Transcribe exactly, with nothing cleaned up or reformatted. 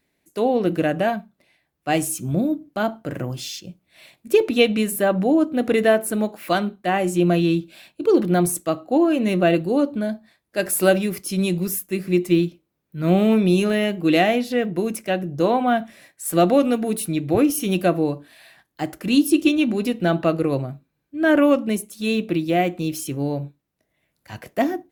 столы, города. Возьму попроще, где б я беззаботно предаться мог фантазии моей, и было бы нам спокойно и вольготно, как соловью в тени густых ветвей. Ну, милая, гуляй же, будь как дома, свободно будь, не бойся никого. От критики не будет нам погрома. Народность ей приятнее всего. Когда